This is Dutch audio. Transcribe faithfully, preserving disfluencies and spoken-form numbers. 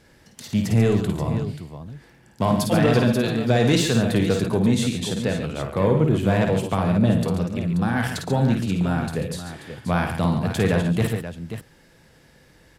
is niet heel toevallig. Want wij, hebben, wij wisten natuurlijk dat de commissie in september zou komen. Dus wij hebben als parlement, omdat in maart kwam die klimaatwet, waar dan in tweeduizend dertien